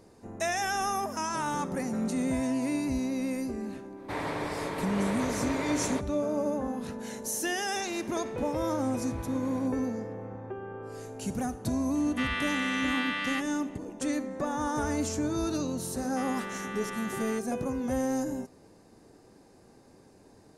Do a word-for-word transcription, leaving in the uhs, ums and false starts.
Eu aprendi que não existe dor sem propósito, que pra tudo tem um tempo debaixo do céu. Deus quem fez a promessa.